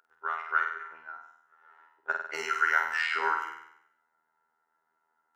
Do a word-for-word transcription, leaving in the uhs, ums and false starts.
right, right between us. But Avery, I assure you,